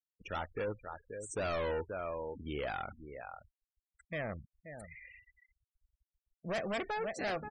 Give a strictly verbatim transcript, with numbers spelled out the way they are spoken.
attractive. Attractive. So, so yeah, yeah. Yeah. Yeah. What, what about? What, uh,